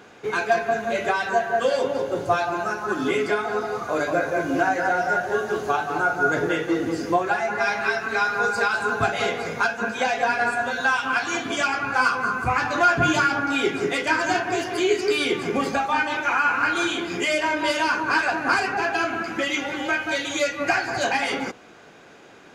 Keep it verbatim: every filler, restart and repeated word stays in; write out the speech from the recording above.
अगर तुम इजाजत दो तो फातिमा को ले जाओ, और अगर तुम ना इजाजत दो तो फातिमा को रहने दो। मौलाए कायनात की आंखों से आंसू बहे। अर्ज किया, या रसूलल्लाह, अली भी आपका, फातिमा भी आपकी, इजाजत किस चीज की? मुस्तफा ने कहा, अली मेरा मेरा हर हर कदम मेरी उम्मत के लिए दर्द है।